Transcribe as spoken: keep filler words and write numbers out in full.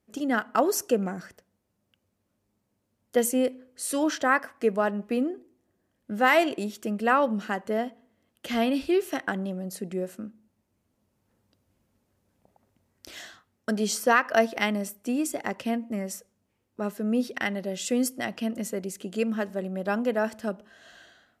Tina ausgemacht, dass ich so stark geworden bin, weil ich den Glauben hatte, keine Hilfe annehmen zu dürfen. Und ich sage euch eines, diese Erkenntnis war für mich eine der schönsten Erkenntnisse, die es gegeben hat, weil ich mir dann gedacht habe,